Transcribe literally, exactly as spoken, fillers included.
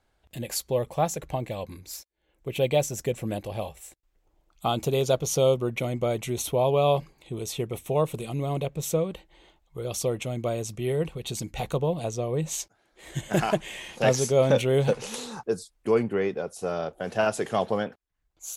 and explore classic punk albums, which I guess is good for mental health. On today's episode, we're joined by Drew Swalwell, who was here before for the Unwound episode. We also are joined by his beard, which is impeccable, as always. How's it going, Drew? It's going great. That's a fantastic compliment.